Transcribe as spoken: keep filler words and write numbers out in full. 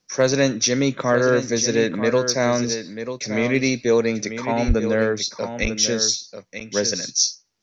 President Jimmy Carter President visited Jimmy Middletown's Middletown community building community to calm the nerves of anxious, of anxious residents.